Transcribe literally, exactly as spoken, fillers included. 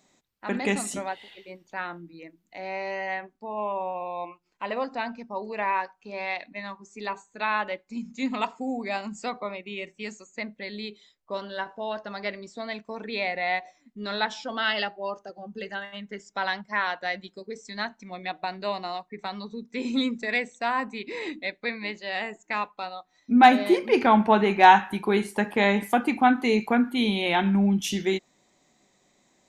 A me Perché sono sì, trovati belli entrambi. È un po'... Alle volte ho anche paura che vengano così la strada e tentino la fuga, non so come dirti. Io sto sempre lì con la porta, magari mi suona il corriere, non lascio mai la porta completamente spalancata e dico questi un attimo e mi abbandonano, qui fanno tutti gli interessati e poi invece scappano. ma è Eh, tipica un po' dei gatti questa, che infatti quanti, quanti annunci vedi?